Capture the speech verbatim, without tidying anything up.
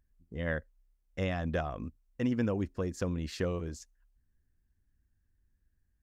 there. And, um, and even though we've played so many shows,